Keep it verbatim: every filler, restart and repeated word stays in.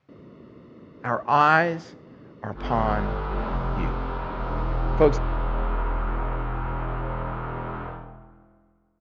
Our eyes are upon you. Folks,